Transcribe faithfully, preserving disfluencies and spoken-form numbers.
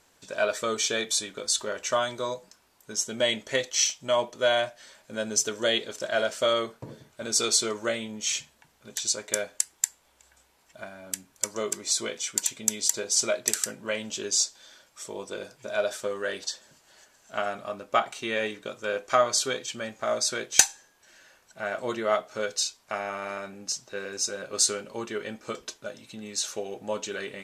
the L F O shape, so you've got a square triangle. There's the main pitch knob there, and then there's the rate of the L F O, and there's also a range, which is like a um, a rotary switch, which you can use to select different ranges for the, the L F O rate. And on the back here you've got the power switch, main power switch, uh, audio output, and there's uh, also an audio input that you can use for modulating.